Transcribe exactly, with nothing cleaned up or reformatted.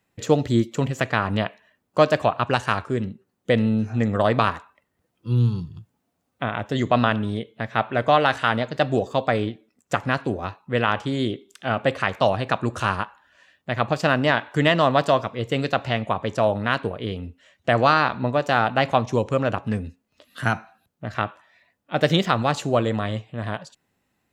ช่วงพีคช่วงเทศกาลเนี่ยก็จะขออัพราคาขึ้นเป็นหนึ่งร้อยบาทอืมอ่าอาจจะอยู่ประมาณนี้นะครับแล้วก็ราคาเนี้ยก็จะบวกเข้าไปจากหน้าตั๋วเวลาที่เอ่อไปขายต่อให้กับลูกค้านะครับเพราะฉะนั้นเนี่ยคือแน่นอนว่าจองกับเอเจนต์ก็จะแพงกว่าไปจองหน้าตั๋วเองแต่ว่ามันก็จะได้ความชัวร์เพิ่มระดับหนึ่งครับนะครับอาจจะทีนี้ถามว่าชัวร์เลยไหมนะฮะ